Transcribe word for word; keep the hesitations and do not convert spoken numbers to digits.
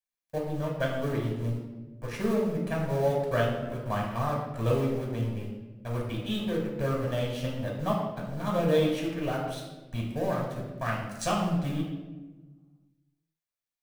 for November evening. For sure we can go old friend, with my heart glowing within me, and with the eager determination that not another day should elapse before I could find some deep